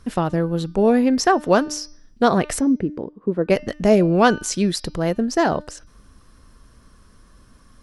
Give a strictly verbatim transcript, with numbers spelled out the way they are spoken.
My father was a boy himself once, not like some people who forget that they once used to play themselves.